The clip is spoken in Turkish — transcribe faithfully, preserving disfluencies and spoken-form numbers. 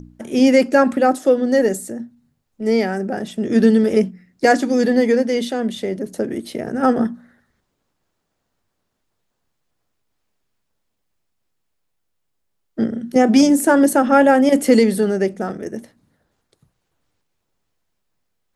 İyi reklam platformu neresi? Ne yani ben şimdi ürünümü... e, Gerçi bu ürüne göre değişen bir şeydir tabii ki yani ama... Hı. Ya bir insan mesela hala niye televizyona reklam verir?